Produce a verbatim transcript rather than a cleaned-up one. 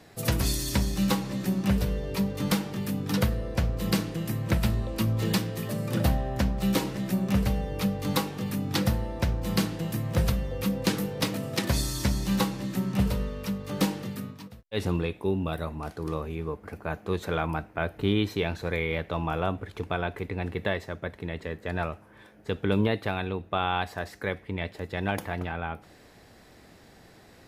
Assalamualaikum warahmatullahi wabarakatuh. Selamat pagi, siang, sore, atau malam. Berjumpa lagi dengan kita sahabat Gini Aja Channel. Sebelumnya jangan lupa subscribe Gini Aja Channel dan nyalakan